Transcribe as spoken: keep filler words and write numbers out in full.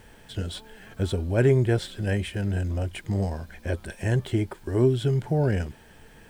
as a wedding destination and much more at the antique Rose Emporium.